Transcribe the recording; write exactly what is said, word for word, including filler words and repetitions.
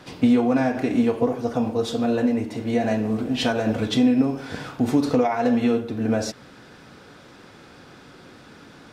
iyo wanaagga iyo quruxda ka muuqda Soomaaliland inay tabiyaan aynu insha Allah rajaynayno wufuud kale oo caalami iyo diblomaasi